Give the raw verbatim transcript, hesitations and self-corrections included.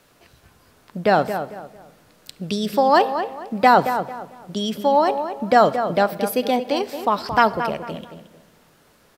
dove. D for dove. D for dove. Dove किसे कहते हैं? फाख्ता को कहते हैं.